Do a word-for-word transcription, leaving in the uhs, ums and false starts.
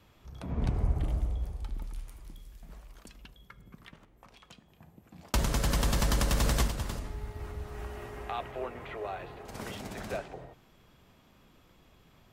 Op four neutralized. Mission successful.